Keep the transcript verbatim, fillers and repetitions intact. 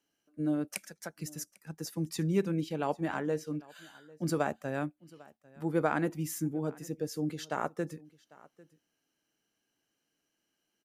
zack, zack, zack, ist das, hat das funktioniert und ich erlaube mir alles und, und so weiter. Ja. Wo wir aber auch nicht wissen, wo hat diese Person gestartet.